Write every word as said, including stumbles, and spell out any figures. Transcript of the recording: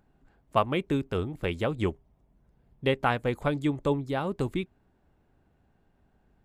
và mấy tư tưởng về giáo dục. Đề tài về khoan dung tôn giáo tôi viết